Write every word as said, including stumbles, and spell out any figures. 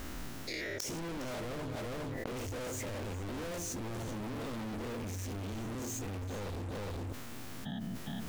Sin embargo, para estas características no son muy definidas en todo.